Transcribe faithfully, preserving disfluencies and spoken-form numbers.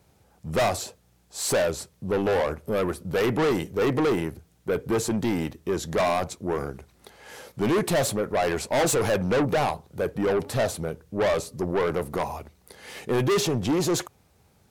Thus says the Lord. In other words, they believe, they believe that this indeed is God's word. The New Testament writers also had no doubt that the Old Testament was the word of God. In addition, Jesus